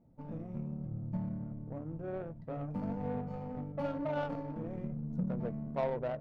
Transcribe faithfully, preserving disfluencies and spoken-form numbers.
Wonder if I sometimes I follow that.